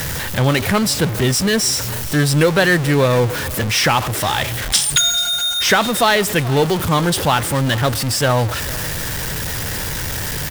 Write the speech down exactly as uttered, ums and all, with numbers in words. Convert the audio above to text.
And when it comes to business, there's no better duo than Shopify. Shopify is the global commerce platform that helps you sell